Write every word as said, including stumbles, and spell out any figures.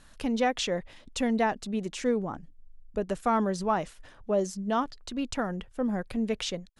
conjecture turned out to be the true one, but the farmer's wife was not to be turned from her conviction.